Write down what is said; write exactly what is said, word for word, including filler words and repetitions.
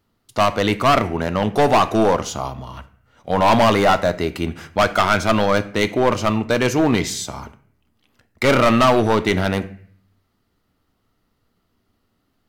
Taapeli Karhunen on kova kuorsaamaan. On Amalia tätikin, vaikka hän sanoo, ettei kuorsannut edes unissaan. Kerran nauhoitin hänen